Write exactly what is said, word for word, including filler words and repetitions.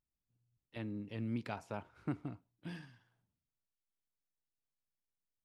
en, en mi casa.